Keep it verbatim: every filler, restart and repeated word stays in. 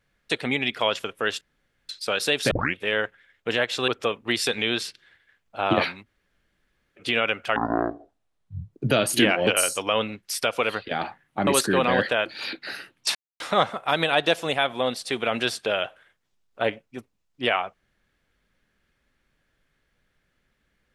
to community college for the first, so I saved some money there, which actually with the recent news, Yeah. um, do you know what I'm talking? The student Yeah, the the loans. loan stuff, whatever. Yeah, I'm Know what's screwed going on with there. that? Huh, I mean, I definitely have loans too, but I'm just uh, I yeah,